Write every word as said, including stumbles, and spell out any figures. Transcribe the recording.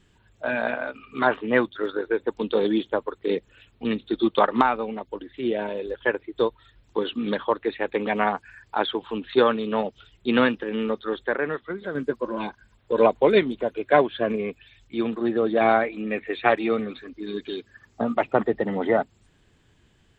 eh, más neutros desde este punto de vista, porque un instituto armado, una policía, el ejército, pues mejor que se atengan a, a su función y no y no entren en otros terrenos, precisamente por la por la polémica que causan y, y un ruido ya innecesario, en el sentido de que bastante tenemos ya.